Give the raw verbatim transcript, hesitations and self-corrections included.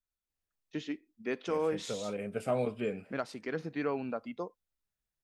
Sí, sí. De hecho, Perfecto, es. vale, empezamos bien. Mira, si quieres te tiro un datito.